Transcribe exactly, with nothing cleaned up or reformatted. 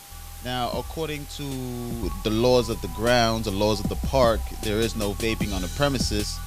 Now, according to the laws of the grounds, the laws of the park, there is no vaping on the premises.